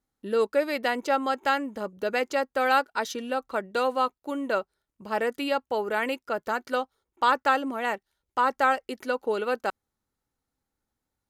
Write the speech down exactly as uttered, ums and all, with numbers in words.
लोकवेदांच्या मतान धबधब्याच्या तळाक आशिल्लो खड्डो वा कुंड भारतीय पौराणीक कथांतलो पाताल म्हळ्यार पाताळ इतलो खोल वता.